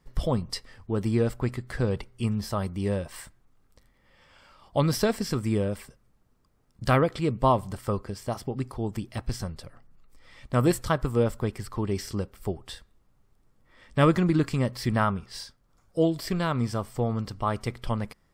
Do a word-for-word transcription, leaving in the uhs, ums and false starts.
point where the earthquake occurred inside the Earth. On the surface of the Earth, directly above the focus, that's what we call the epicenter. Now this type of earthquake is called a slip fault. Now we're going to be looking at tsunamis. All tsunamis are formed by tectonic